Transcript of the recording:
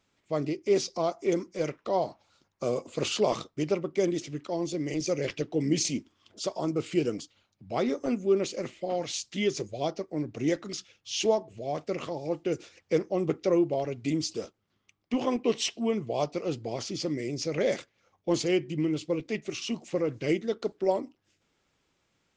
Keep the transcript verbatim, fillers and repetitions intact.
van die S A M R K uh, verslag, beter bekend die Suid-Afrikaanse Menseregte Kommissie se aanbevelings. Baie inwoners ervaar steeds wateronderbrekings, swak watergehalte en onbetroubare dienste. Toegang tot skoon water is basiese mensereg. Ons het die munisipaliteit versoek vir 'n duidelike plan